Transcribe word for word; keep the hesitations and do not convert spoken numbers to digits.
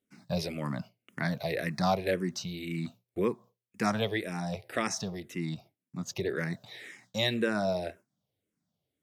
as a Mormon, right? I, I dotted every T, whoop, dotted every I, crossed every T. Let's get it right. And uh,